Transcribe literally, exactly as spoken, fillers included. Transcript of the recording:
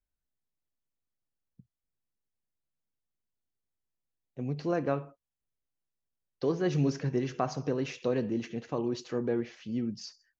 É muito legal. Todas as músicas deles passam pela história deles, que a gente falou, Strawberry Fields,